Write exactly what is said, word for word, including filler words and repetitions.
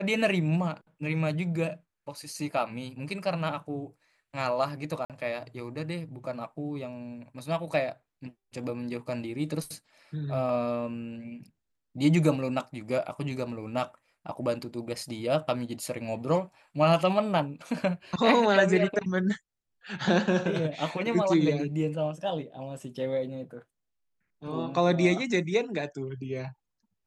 dia nerima nerima juga posisi kami mungkin karena aku ngalah gitu kan kayak ya udah deh bukan aku yang maksudnya aku kayak mencoba menjauhkan diri terus Hmm. em, dia juga melunak juga aku juga melunak aku bantu tugas dia kami jadi sering ngobrol malah temenan Oh, eh malah tapi jadi aku temen. iya akunya Lucu malah nggak ya. jadian sama sekali sama si ceweknya itu Oh, kalau dianya sumpah. jadian nggak tuh dia?